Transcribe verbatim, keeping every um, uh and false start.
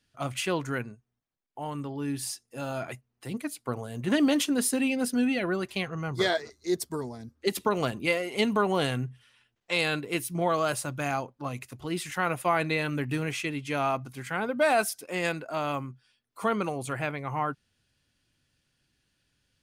of children on the loose. Uh, I think it's Berlin. Do they mention the city in this movie? I really can't remember. Yeah, it's Berlin. It's Berlin. Yeah, in Berlin. And it's more or less about like the police are trying to find him. They're doing a shitty job, but they're trying their best. And um, criminals are having a hard